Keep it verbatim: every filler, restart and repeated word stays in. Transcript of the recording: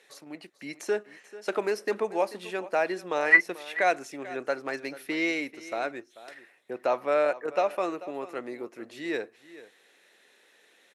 gosto muito de pizza, só que ao mesmo tempo eu gosto de jantares mais sofisticados, assim, jantares mais bem feitos, sabe? Eu tava, eu tava falando com outro amigo outro dia,